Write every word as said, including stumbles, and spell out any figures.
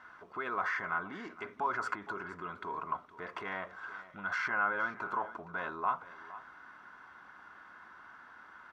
quella scena lì e poi c'è scritto il respiro intorno, perché è una scena veramente troppo bella.